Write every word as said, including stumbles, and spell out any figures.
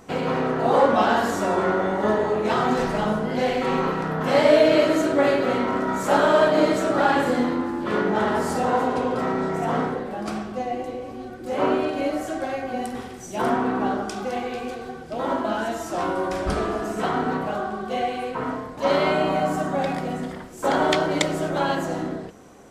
Oh, my soul, yonder comes the day. Day is a-breaking, sun is a-rising in my soul. Yonder comes the day, day is a-breaking, yonder comes the day. Oh, my soul, yonder comes the day, day is a-breaking, sun is a-rising.